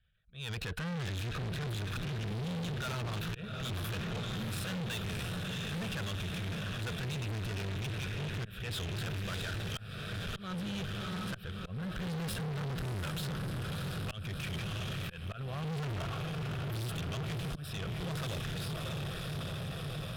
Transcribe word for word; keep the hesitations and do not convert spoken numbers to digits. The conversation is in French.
Mais avec le temps, j'ai compris que vous offrez des milliers de dollars d'entrée, puis vous faites pas une scène d'intérêt. Mais comment que vous obtenez des intérêts riches, aucun frais sur vos services bancaires. Comment dire, ça fait pas mal plus de scènes dans votre immeuble. Banque Q, faites valoir vos avoirs. Visitez banque q point c a pour en savoir plus.